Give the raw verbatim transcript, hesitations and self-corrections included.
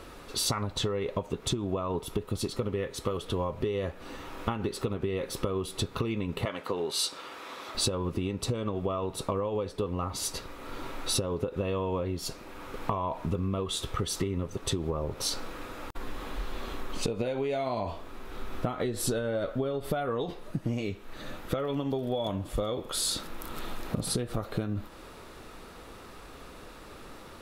sanitary of the two welds, because it's going to be exposed to our beer and it's going to be exposed to cleaning chemicals. So the internal welds are always done last, so that they always are the most pristine of the two welds. So there we are. That is uh, Will Ferrell. Ferrell number one, folks. Let's see if I can